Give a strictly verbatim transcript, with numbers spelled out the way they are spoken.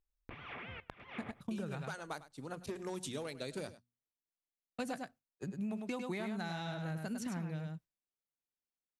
Không được à? Bạn là bạn chỉ muốn làm trên lôi chỉ đâu đánh đấy thôi à? Ơ dạ, dạ, mục tiêu của em là, là sẵn sàng